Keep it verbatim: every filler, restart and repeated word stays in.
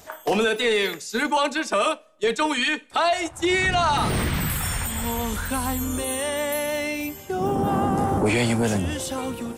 我们的电影《时光之城》也终于开机了。我还没有，我愿意为了你